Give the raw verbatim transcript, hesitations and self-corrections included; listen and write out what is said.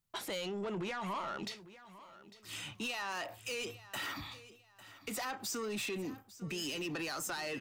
nothing when we are harmed. Yeah, it, it absolutely shouldn't be anybody outside